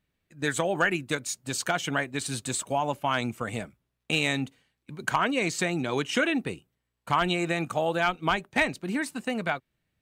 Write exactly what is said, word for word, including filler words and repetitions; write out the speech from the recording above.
there's already dis- discussion, right? This is disqualifying for him. And Kanye is saying, no, it shouldn't be. Kanye then called out Mike Pence. But here's the thing about